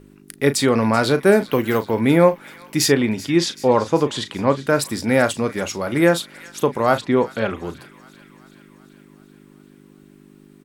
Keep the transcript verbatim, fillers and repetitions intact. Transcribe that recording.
Έτσι ονομάζεται το γυροκομείο της ελληνικής ορθόδοξης κοινότητας της Νέας Νότιας Ουαλίας στο προάστιο Elwood.